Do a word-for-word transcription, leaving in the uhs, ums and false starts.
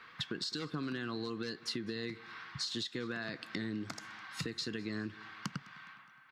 but it's still coming in a little bit too big. Let's just go back and fix it again.